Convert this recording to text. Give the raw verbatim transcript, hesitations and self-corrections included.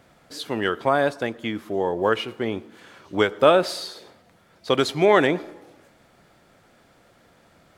From your class, thank you for worshiping with us. So this morning,